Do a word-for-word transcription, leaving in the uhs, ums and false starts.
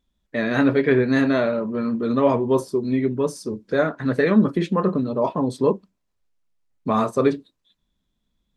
يعني احنا فكرة ان احنا بن- بنروح ببص وبنيجي ببص وبتاع، احنا تقريبا ما فيش مرة كنا روحنا مواصلات. ما حصلتش.